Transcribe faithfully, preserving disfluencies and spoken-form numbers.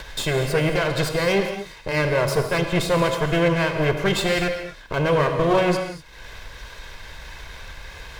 So you guys just gave, and uh, so thank you so much for doing that. We appreciate it. I know our boys